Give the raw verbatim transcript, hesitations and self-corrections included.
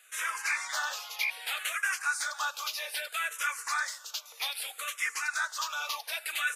Hakuna kasema tucheze butterfly. Mzuko kipanda tunaruka kama